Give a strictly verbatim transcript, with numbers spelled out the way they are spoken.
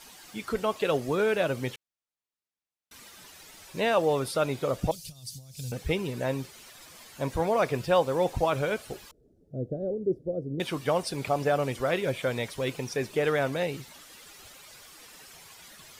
You could not get a word out of Mitch. Now, all of a sudden, he's got a podcast mic and an opinion, and and from what I can tell, they're all quite hurtful. Okay, I wouldn't be surprised if Mitchell Johnson comes out on his radio show next week and says, "Get around me."